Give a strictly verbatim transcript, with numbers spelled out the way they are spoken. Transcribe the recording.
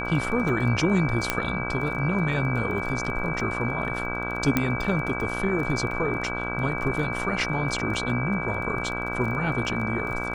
He further enjoined his friend to let no man know of his departure from life, to the intent that the fear of his approach might prevent fresh monsters and new robbers from ravaging the earth.